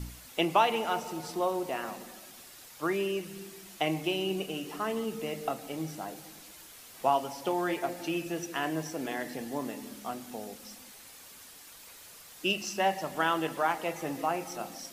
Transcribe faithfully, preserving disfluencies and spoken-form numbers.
inviting us to slow down, breathe, and gain a tiny bit of insight while the story of Jesus and the Samaritan woman unfolds. Each set of rounded brackets invites us